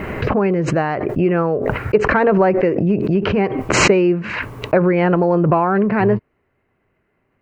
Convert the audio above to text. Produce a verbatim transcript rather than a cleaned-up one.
point is that, you know, it's kind of like the you, you can't save every animal in the barn kind of